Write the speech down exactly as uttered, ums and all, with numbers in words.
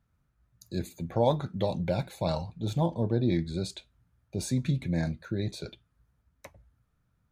If the prog.back file does not already exist, the cp command creates it.